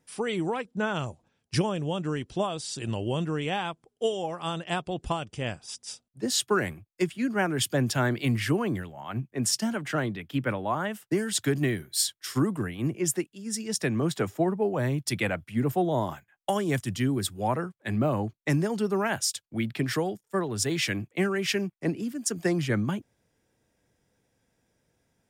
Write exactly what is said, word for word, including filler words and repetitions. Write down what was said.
free right now. Join Wondery Plus in the Wondery app or on Apple Podcasts. This spring, if you'd rather spend time enjoying your lawn instead of trying to keep it alive, there's good news. TruGreen is the easiest and most affordable way to get a beautiful lawn. All you have to do is water and mow, and they'll do the rest. Weed control, fertilization, aeration, and even some things you might...